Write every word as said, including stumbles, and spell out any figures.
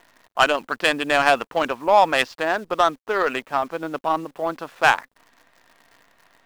I don't pretend to know how the point of law may stand, but I'm thoroughly competent upon the point of fact.